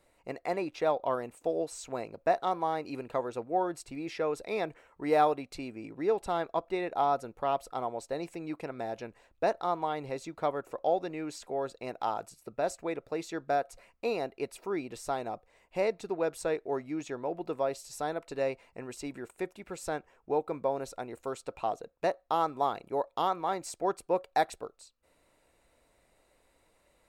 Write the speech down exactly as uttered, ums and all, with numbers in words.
and N H L are in full swing. BetOnline even covers awards, T V shows, and reality T V. Real-time, updated odds and props on almost anything you can imagine. BetOnline has you covered for all the news, scores, and odds. It's the best way to place your bets, and it's free to sign up. Head to the website or use your mobile device to sign up today and receive your fifty percent welcome bonus on your first deposit. BetOnline, your online sportsbook experts.